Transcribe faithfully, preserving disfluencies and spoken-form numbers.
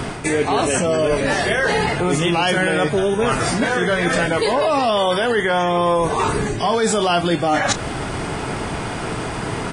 Awesome. It was lively. Turn it up a little bit. We're going to turn it up. Oh, there we go. Always a lively bunch.